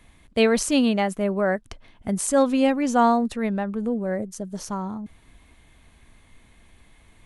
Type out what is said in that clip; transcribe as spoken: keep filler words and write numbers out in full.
They were singing as they worked, and Sylvia resolved to remember the words of the song.